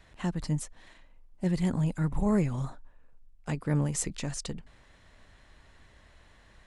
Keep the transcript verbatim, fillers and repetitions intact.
Habitants, evidently arboreal, I grimly suggested.